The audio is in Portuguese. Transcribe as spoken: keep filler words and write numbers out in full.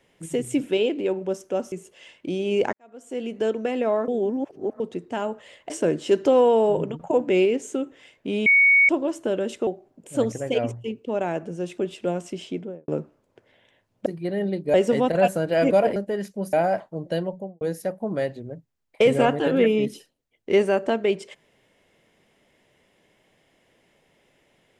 Você se Uhum. vê em algumas situações e acaba você lidando melhor com o luto e tal. É interessante. Eu tô no Uhum. começo e tô gostando. Acho que eu- Ah, são que seis legal. temporadas. Acho que vou continuar assistindo ela. Conseguirem ligar, Mas eu é vou atrás. interessante. Agora, enquanto eles conseguirem um tema como esse, é a comédia, né? Que geralmente é difícil. Exatamente. Exatamente.